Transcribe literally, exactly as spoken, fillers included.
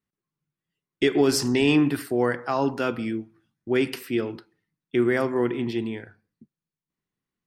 It was named for L W Wakefield, a railroad engineer.